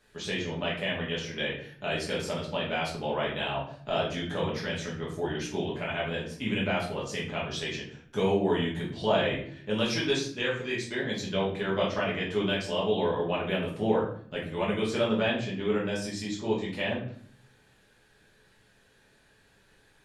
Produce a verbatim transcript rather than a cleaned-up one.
Conversation with Mike Cameron yesterday. Uh, he's got a son that's playing basketball right now, uh, JUCO, and transferring to a four-year school. Kind of having that, even in basketball, that same conversation. Go where you can play, unless you're this there for the experience and don't care about trying to get to a next level or, or want to be on the floor. Like if you want to go sit on the bench and do it at an S E C school, if you can,